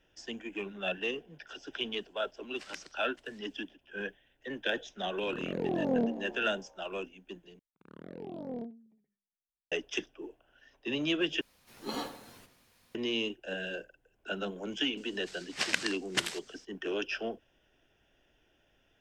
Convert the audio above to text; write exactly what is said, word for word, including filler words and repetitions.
생규 경날에 가스케니에 봐 점을 가서 갈 때 내주도 인 더치 나로리 네덜란드 나로리 빈 직도 되는 예배 아니 어 단단 먼저 인비냈던데 기술리고 거 같은 대화 총